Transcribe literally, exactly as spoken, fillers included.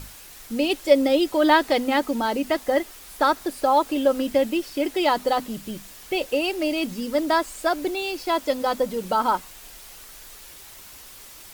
में चेन्नई कोला कन्याकुमारी तक्कर सत्त सौ किलोमीटर दी शिड़क यात्रा कीती ते एह् मेरे जीवन दा सभनें शा चंगा तजुर्बा हा।